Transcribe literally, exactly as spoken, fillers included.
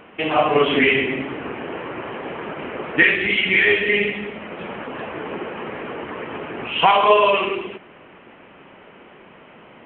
a prosseguire. Detti diretti সকল